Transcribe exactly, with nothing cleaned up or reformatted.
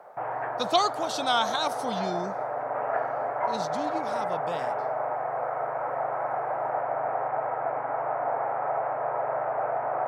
The third question I have for you is, do you have a bed?